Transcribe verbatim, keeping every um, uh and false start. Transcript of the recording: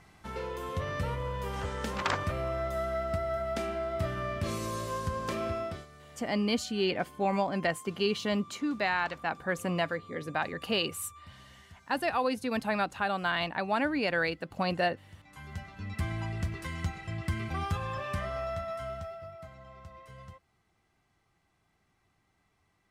To initiate a formal investigation. Too bad if that person never hears about your case. As I always do when talking about Title nine, I want to reiterate the point that